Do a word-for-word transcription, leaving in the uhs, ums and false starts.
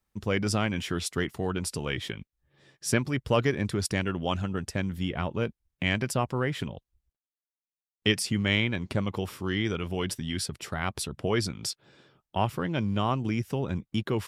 Play design ensures straightforward installation. Simply plug it into a standard one hundred ten volt outlet, and it's operational. It's humane and chemical-free that avoids the use of traps or poisons, offering a non-lethal and eco-friendly